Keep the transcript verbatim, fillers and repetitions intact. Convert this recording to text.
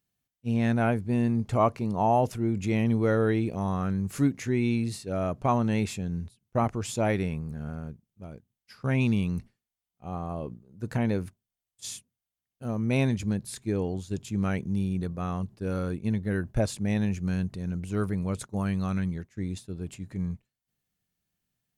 And I've been talking all through January on fruit trees, uh, pollination, proper siting, uh, uh, training, uh, the kind of uh, management skills that you might need about uh, integrated pest management and observing what's going on in your trees so that you can